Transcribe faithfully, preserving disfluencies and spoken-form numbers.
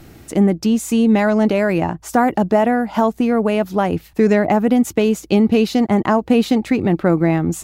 in the D C, Maryland area start a better, healthier way of life through their evidence-based inpatient and outpatient treatment programs.